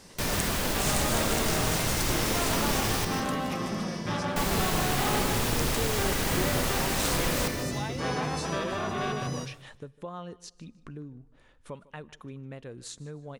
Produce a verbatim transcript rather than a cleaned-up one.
The violet's deep blue, from out green meadows, snow white